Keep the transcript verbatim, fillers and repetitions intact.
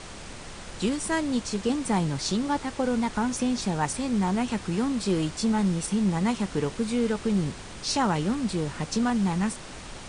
じゅうさんにち現在の新型コロナ感染者はせんななひゃくよんじゅういちまんにせんななひゃくろくじゅうろくにん、死者はよんじゅうはちまんななせん